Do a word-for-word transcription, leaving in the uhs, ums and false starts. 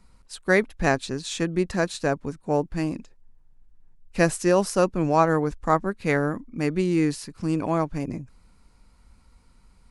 Scraped patches should be touched up with cold paint. Castile soap and water with proper care may be used to clean oil painting.